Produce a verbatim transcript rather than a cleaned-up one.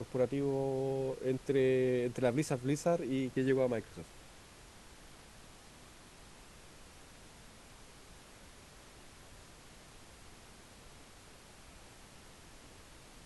corporativo entre, entre la Blizzard Blizzard y que llegó a Microsoft.